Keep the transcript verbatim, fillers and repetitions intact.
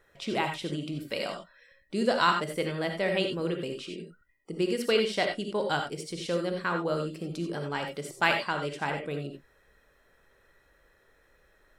you actually do fail. Do the opposite and let their hate motivate you. The biggest way to shut people up is to show them how well you can do in life despite how they try to bring you